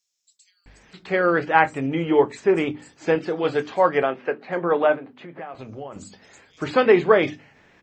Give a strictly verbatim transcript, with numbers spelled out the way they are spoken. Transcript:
terrorist act in New York City since it was a target on September eleventh, two thousand one. For Sunday's race,